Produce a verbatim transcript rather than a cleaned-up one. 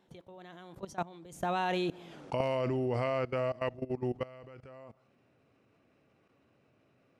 ينطقون أنفسهم بالسواري قالوا هذا أبو لبابة